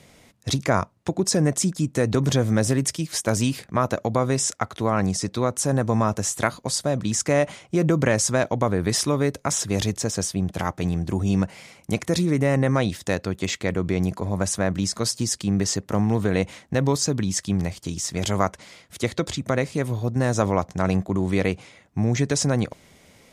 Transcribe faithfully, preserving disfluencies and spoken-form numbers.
Říká, pokud se necítíte dobře v mezilidských vztazích, máte obavy z aktuální situace nebo máte strach o své blízké, je dobré své obavy vyslovit a svěřit se se svým trápením druhým. Někteří lidé nemají v této těžké době nikoho ve své blízkosti, s kým by si promluvili, nebo se blízkým nechtějí svěřovat. V těchto případech je vhodné zavolat na linku důvěry. Můžete se na ní